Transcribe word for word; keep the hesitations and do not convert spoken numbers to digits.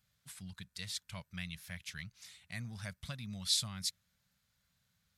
look at desktop manufacturing, and we'll have plenty more science